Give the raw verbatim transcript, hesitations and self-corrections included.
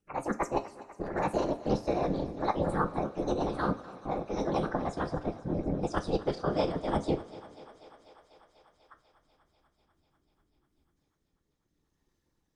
relations, parce que voilà, c'est plus euh, voilà, urgent euh, que des dirigeants, euh, que de donner des recommandations à des scientifiques peuvent trouver l'alternative.